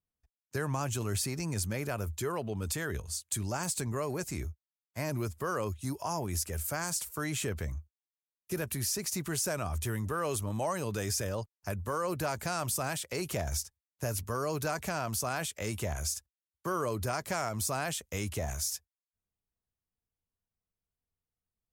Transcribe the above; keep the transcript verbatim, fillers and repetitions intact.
Their modular seating is made out of durable materials to last and grow with you. And with Burrow, you always get fast, free shipping. Get up to sixty percent off during Burrow's Memorial Day sale at burrow.com slash ACAST. That's burrow.com slash ACAST. burrow.com slash ACAST.